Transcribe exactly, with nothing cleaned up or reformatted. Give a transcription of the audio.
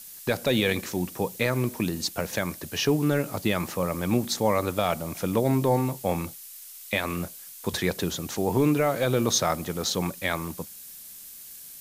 Detta ger en kvot på en polis per femtio personer att jämföra med motsvarande värden för London om en på tre tusen tvåhundra eller Los Angeles om en på